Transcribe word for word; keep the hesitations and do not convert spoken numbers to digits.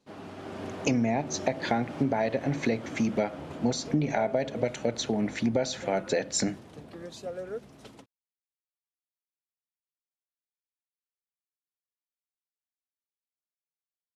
Im März erkrankten beide an Fleckfieber, mussten die Arbeit aber trotz hohen Fiebers fortsetzen.